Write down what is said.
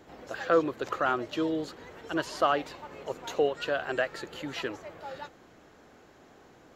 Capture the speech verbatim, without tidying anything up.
the home of the crown jewels and a site of torture and execution.